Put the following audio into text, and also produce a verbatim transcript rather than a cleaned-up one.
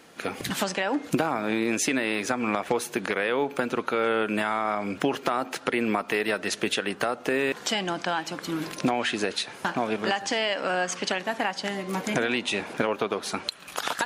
A fost greu? Da, în sine examenul a fost greu pentru că ne-a purtat prin materia de specialitate. Ce notă ați obținut? nouă și zece. Ah, la ce uh, specialitate, la ce materie? Religie, ortodoxă.